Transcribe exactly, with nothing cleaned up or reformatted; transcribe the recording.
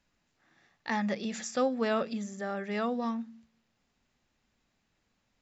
And if so, where is the real one?